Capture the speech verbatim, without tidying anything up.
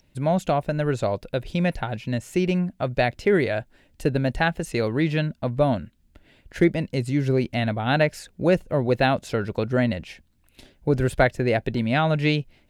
is most often the result of hematogenous seeding of bacteria to the metaphyseal region of bone. Treatment is usually antibiotics with or without surgical drainage. With respect to the epidemiology,